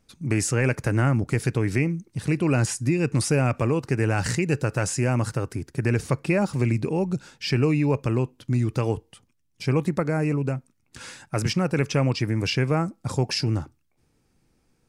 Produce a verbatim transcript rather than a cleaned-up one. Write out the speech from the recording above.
בישראל הקטנה, מוקפת אויבים, החליטו להסדיר את נושא ההפלות כדי להאחיד את התעשייה המחתרתית, כדי לפקח ולדאוג שלא יהיו הפלות מיותרות, שלא תיפגע הילודה. אז בשנת אלף תשע מאות שבעים ושבע החוק שונה.